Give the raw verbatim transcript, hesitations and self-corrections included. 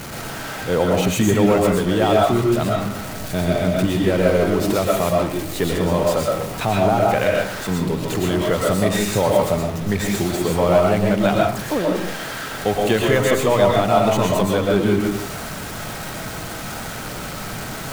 Om man tjugofyra år som blev ihjälskjuten. En tidigare ostraffad kille som var tandläkare som då troligen sköt som misstag för att han misstogs för att vara gängmedlem. Och chefsåklagaren Per Andersson som ledde ut